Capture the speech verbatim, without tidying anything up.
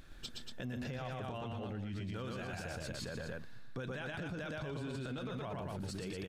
and then pay off the bondholder using those assets instead. But that, that, that poses another problem for the state,